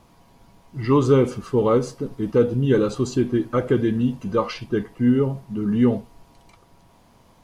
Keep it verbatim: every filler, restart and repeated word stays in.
Joseph Forest est admis à la Société académique d'architecture de Lyon.